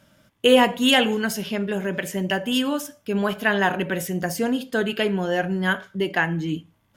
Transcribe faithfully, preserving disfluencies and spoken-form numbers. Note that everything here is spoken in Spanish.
He aquí algunos ejemplos representativos que muestran la representación histórica y moderna de kanji.